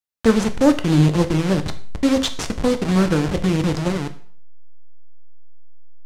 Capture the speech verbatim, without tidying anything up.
There was a fortune in the open road, through which the supposed murderer had made his way.